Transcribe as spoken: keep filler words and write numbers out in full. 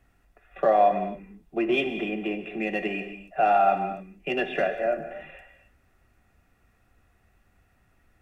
from within the Indian community um, in Australia.